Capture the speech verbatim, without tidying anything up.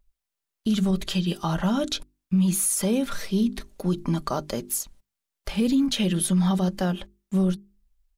Իր ոտքերի առաջ մի սև խիտ կույտ նկատեց։ Թերին չէր ուզում հավատալ, որ